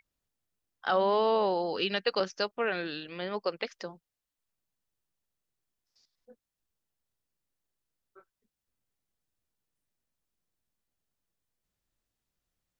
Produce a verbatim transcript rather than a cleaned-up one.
Oh, ¿y no te costó por el mismo contexto?